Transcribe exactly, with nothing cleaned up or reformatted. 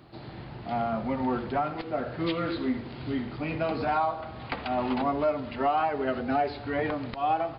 Uh, when we're done with our coolers, we, we can clean those out. Uh, we want to let them dry. We have a nice grate on the bottom.